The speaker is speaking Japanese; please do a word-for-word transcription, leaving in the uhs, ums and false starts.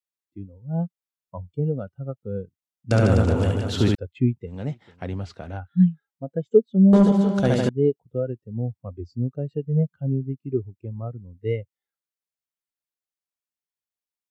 っていうのは、まあ、保険料が高くならない、そういった注意点がね、ありますから、はい、また一つの会社で断れても、まあ、別の会社でね、加入できる保険もあるので、